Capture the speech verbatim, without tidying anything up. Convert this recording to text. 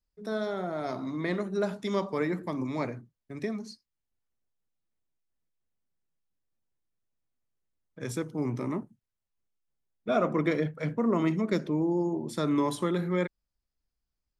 Da menos lástima por ellos cuando mueren, ¿entiendes? Ese punto, ¿no? Claro, porque es, es por lo mismo que tú, o sea, no sueles ver.